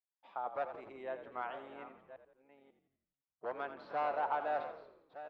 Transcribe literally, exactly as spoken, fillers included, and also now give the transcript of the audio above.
صحابته أجمعين ومن سار على